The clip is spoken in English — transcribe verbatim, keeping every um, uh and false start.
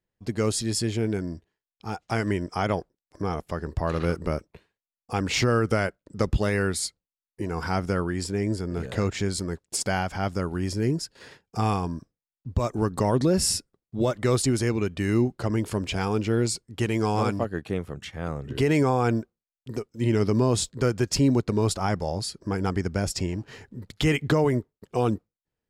the Ghosty decision, and I, I mean, I don't, I'm not a fucking part of it, but I'm sure that the players, you know, have their reasonings, and the yeah. coaches and the staff have their reasonings. Um, but regardless, what Ghosty was able to do coming from challengers, getting on, motherfucker came from challengers, getting on the, you know, the most, the, the team with the most eyeballs, might not be the best team, get it going on